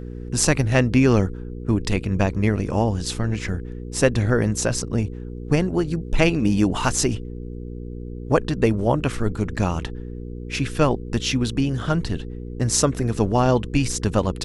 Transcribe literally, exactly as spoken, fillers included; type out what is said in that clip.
The second-hand dealer, who had taken back nearly all his furniture, said to her incessantly, "When will you pay me, you hussy?" What did they want of her, good God? She felt that she was being hunted, and something of the wild beast developed